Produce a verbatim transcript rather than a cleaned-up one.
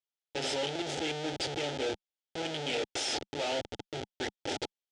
as long as they move together, winning is, well, great.